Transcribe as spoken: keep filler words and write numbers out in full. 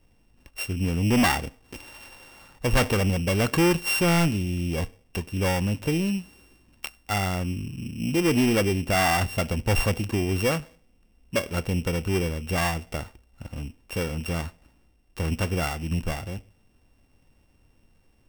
sul mio lungomare. Ho fatto la mia bella corsa di otto chilometri, um, devo dire la verità, è stata un po' faticosa. Beh, la temperatura era già alta, c'erano già trenta gradi mi pare,